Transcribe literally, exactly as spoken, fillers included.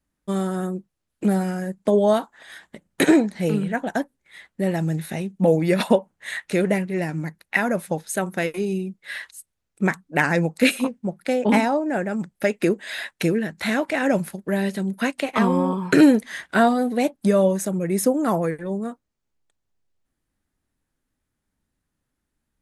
ờ, ờ, tour á, thì Ừ. rất là ít, nên là mình phải bù vô kiểu đang đi làm mặc áo đồng phục xong phải mặc đại một cái một cái Ủa? áo nào đó, phải kiểu kiểu là tháo cái áo đồng phục ra xong khoác cái Ờ. áo áo vest vô xong rồi đi xuống ngồi luôn á.